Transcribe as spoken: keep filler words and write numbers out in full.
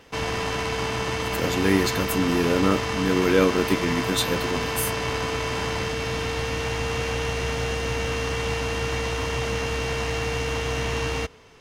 Ikasleei eskatzen diedana, neu ere aurretik egiten saiatuko naiz.